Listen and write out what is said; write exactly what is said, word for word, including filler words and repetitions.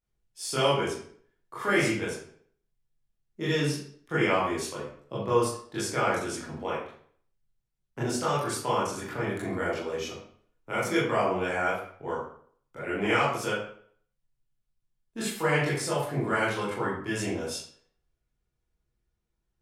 So busy. Crazy busy. It is, pretty obviously, a boast disguised as a complaint. And the stock response is a kind of congratulation. That's a good problem to have, or better than the opposite. This frantic, self-congratulatory busyness